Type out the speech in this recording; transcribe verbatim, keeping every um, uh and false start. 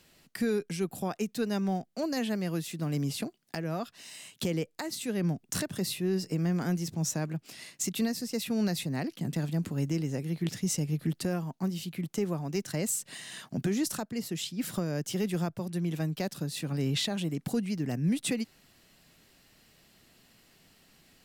que je crois étonnamment on n'a jamais reçue dans l'émission, alors qu'elle est assurément très précieuse et même indispensable. C'est une association nationale qui intervient pour aider les agricultrices et agriculteurs en difficulté, voire en détresse. On peut juste rappeler ce chiffre euh, tiré du rapport deux mille vingt-quatre sur les charges et les produits de la mutualité